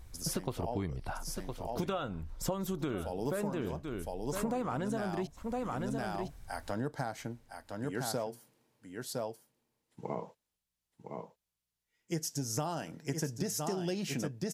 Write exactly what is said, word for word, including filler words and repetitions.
스코스로 보입니다. 구단, 선수들, 팬들, 상당히 많은 사람들이 상당히 많은 사람들이 act on your passion, act on yourself, be yourself. Wow, wow. It's designed. It's, it's a distillation. It's a